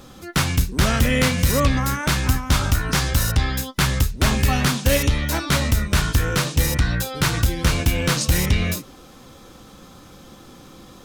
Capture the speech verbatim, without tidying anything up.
running through my eyes. One fine day I'm gonna make you understand.